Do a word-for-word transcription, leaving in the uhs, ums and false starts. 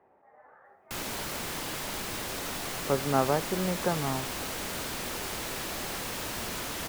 познавательный канал.